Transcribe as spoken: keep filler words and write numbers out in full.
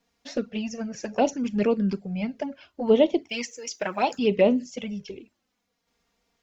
призвано, согласно международным документам, уважать ответственность, права и обязанности родителей.